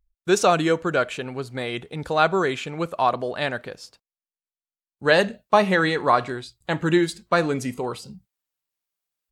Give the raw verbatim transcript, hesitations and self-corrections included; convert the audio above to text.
This audio production was made in collaboration with Audible Anarchist. Read by Harriet Rogers and produced by Lindsay Thorson.